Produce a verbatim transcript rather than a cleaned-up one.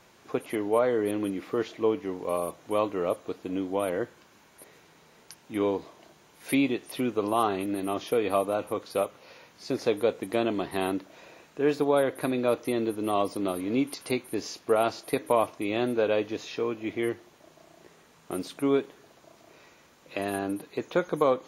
put your wire in when you first load your uh, welder up with the new wire. You'll feed it through the line, and I'll show you how that hooks up. Since I've got the gun in my hand, there's the wire coming out the end of the nozzle. Now you need to take this brass tip off the end that I just showed you here, unscrew it, and it took about